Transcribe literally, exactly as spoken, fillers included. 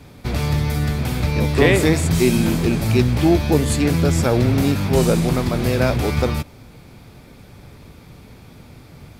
Entonces, okay. el, el que tú consientas a un hijo de alguna manera, otra